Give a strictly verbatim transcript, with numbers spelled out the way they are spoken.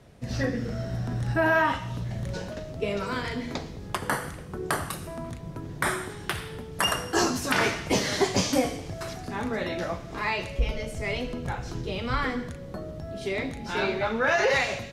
Game on. Oh, sorry. I'm ready, girl. All right, Candace, ready? Gotcha. Game on. You sure? You sure I'm, you're ready? I'm ready. All right.